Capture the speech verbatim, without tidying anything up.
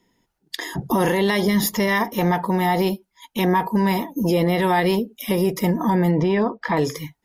Horrela janztea emakumeari, emakume generoari egiten omen dio kalte.